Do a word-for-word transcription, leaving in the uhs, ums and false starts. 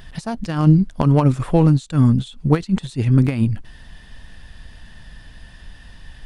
I sat down on one of the fallen stones, waiting to see him again.